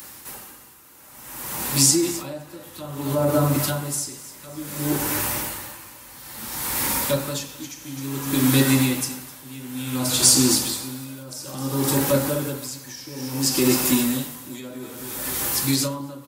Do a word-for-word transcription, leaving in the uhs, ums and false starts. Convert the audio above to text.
bizi ayakta tutan ruhlardan bir tanesi. Tabii bu yaklaşık üç bin yıllık bir medeniyetin bir mirasçısıyız biz. Bu mirası Anadolu toprakları da bizi güçlü olmamız gerektiğini uyarıyor. Bir zamanlar